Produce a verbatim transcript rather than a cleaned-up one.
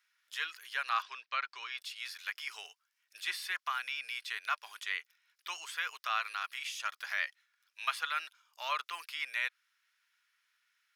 جلد یا ناخن پر کوئی چیز لگی ہو جس سے پانی نیچے نہ پہنچے تو اسے اتارنا بھی شرط ہے، مثلاً عورتوں کی نیل